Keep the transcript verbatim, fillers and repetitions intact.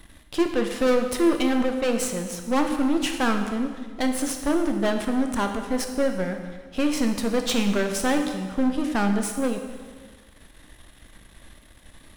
Cupid filled two amber vases, one from each fountain, and suspended them from the top of his quiver, hastened to the chamber of Psyche, whom he found asleep.